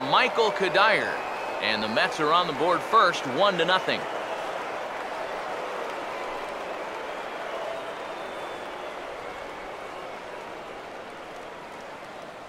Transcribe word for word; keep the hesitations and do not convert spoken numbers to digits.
Michael Kadire. And the Mets are on the board first, one to nothing.